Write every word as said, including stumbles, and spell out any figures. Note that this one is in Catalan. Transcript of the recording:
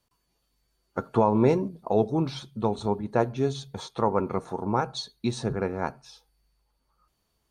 Actualment alguns dels habitatges es troben reformats i segregats.